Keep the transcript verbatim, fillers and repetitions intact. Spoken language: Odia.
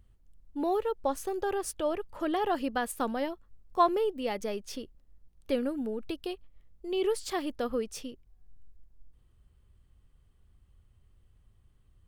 ମୋର ପସନ୍ଦର ଷ୍ଟୋର୍ ଖୋଲା ରହିବା ସମୟ କମେଇ ଦିଆଯାଇଛି, ତେଣୁ ମୁଁ ଟିକେ ନିରୁତ୍ସାହିତ ହୋଇଛି।